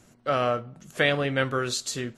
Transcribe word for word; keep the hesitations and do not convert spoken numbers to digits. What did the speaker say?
uh, family members to